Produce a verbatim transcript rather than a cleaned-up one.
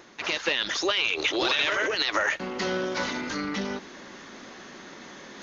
F M, playing whatever, whenever.